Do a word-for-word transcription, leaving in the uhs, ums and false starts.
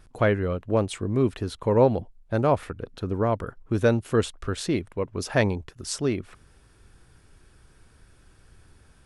Kwairyō at once removed his koromo and offered it to the robber, who then first perceived what was hanging to the sleeve.